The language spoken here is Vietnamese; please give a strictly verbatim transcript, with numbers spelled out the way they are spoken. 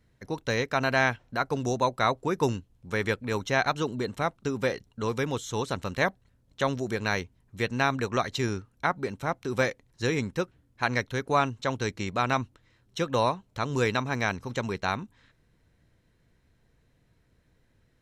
Quốc tế Canada đã công bố báo cáo cuối cùng về việc điều tra áp dụng biện pháp tự vệ đối với một số sản phẩm thép. Trong vụ việc này, Việt Nam được loại trừ áp biện pháp tự vệ dưới hình thức hạn ngạch thuế quan trong thời kỳ ba năm. Trước đó, tháng mười năm hai nghìn không trăm mười tám,